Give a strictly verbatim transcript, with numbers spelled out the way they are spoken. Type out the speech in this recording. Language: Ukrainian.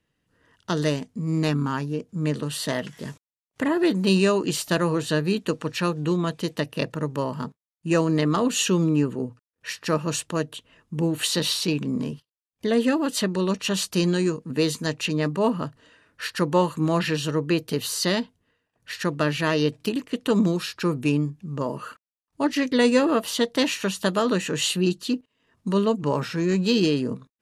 але немає милосердя. Праведний Йов із Старого Завіту почав думати таке про Бога. Йов не мав сумніву, що Господь був всесильний. Для Йова це було частиною визначення Бога, що Бог може зробити все, що бажає тільки тому, що Він Бог. Отже, для Йова все те, що ставалось у світі, було Божою дією.